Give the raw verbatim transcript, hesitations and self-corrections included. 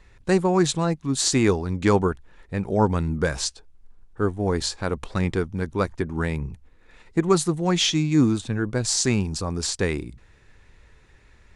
They've always liked Lucille and Gilbert and Ormond best." Her voice had a plaintive, neglected ring. It was the voice she used in her best scenes on the stage.